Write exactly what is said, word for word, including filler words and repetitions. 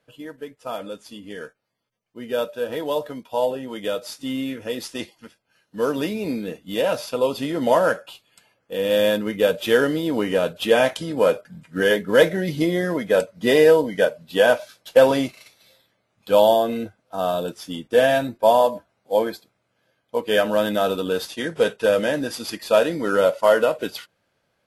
here big time. Let's see here. We got, uh, hey, welcome, Polly. We got Steve. Hey, Steve. Merlene. Yes, hello to you, Mark. And we got Jeremy. We got Jackie. What? Greg, Gregory here. We got Gail. We got Jeff, Kelly, Dawn. Uh, let's see, Dan, Bob. August. Okay, I'm running out of the list here. But, uh, man, this is exciting. We're uh, fired up. It's